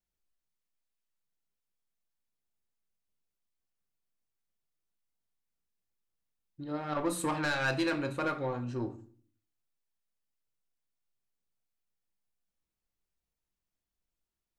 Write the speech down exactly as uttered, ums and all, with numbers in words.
آه، بص واحنا قاعدين بنتفرج وهنشوف.